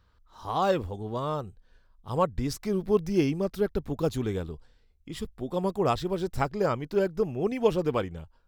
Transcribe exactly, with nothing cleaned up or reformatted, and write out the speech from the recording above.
হায় ভগবান! আমার ডেস্কের উপর দিয়ে এইমাত্র একটা পোকা চলে গেল। এসব পোকামাকড় আশেপাশে থাকলে আমি তো একদম মনই বসাতে পারি না।